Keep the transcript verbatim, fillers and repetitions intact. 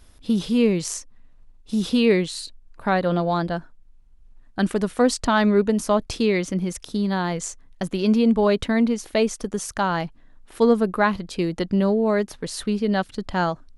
"He hears! He hears!" cried Onawandah. And for the first time Reuben saw tears in his keen eyes as the Indian boy turned his face to the sky, full of a gratitude that no words were sweet enough to tell.